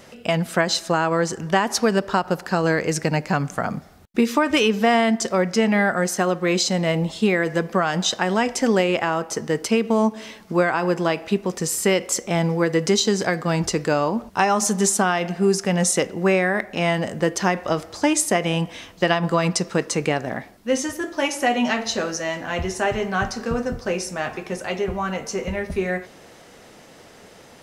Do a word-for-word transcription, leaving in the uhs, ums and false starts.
and fresh flowers. That's where the pop of color is going to come from. Before the event or dinner or celebration and here, the brunch, I like to lay out the table where I would like people to sit and where the dishes are going to go. I also decide who's going to sit where and the type of place setting that I'm going to put together. This is the place setting I've chosen. I decided not to go with a placemat because I didn't want it to interfere